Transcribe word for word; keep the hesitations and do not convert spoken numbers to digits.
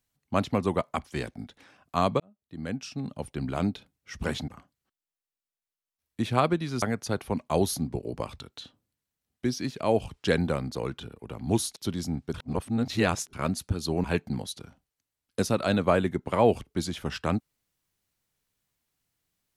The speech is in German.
manchmal sogar abwertend, aber die Menschen auf dem Land sprechen da. Ich habe diese lange Zeit von außen beobachtet, bis ich auch gendern sollte oder musste zu diesen betroffenen Transpersonen halten musste. Es hat eine Weile gebraucht, bis ich verstand,